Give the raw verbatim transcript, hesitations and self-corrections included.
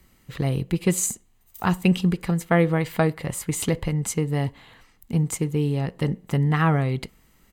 because our thinking becomes very, very focused. We slip into the into the uh, the, the narrowed